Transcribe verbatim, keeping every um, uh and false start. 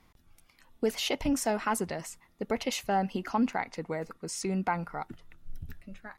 With shipping so hazardous, the British firm he contracted with was soon bankrupt. Contract.